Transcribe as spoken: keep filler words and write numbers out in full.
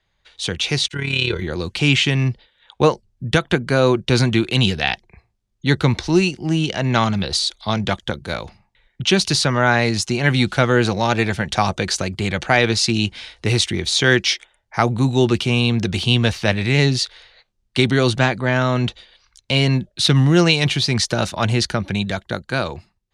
search history, or your location. Well, DuckDuckGo doesn't do any of that. You're completely anonymous on DuckDuckGo. Just to summarize, the interview covers a lot of different topics like data privacy, the history of search, how Google became the behemoth that it is, Gabriel's background, and some really interesting stuff on his company, DuckDuckGo.